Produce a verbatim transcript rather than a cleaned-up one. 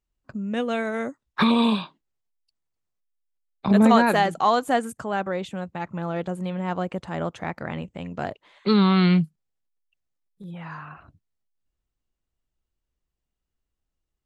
Miller. Oh That's my all God. it says. All it says is collaboration with Mac Miller. It doesn't even have like a title track or anything, but mm. yeah.